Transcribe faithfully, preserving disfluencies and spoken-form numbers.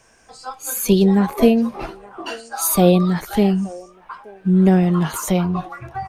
See nothing, say nothing, know nothing.